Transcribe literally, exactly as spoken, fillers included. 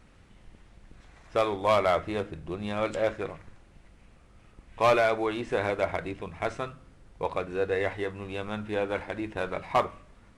نسأل الله العافية في الدنيا والآخرة. قال أبو عيسى هذا حديث حسن. وقد زاد يحيى بن اليمان في هذا الحديث هذا الحرف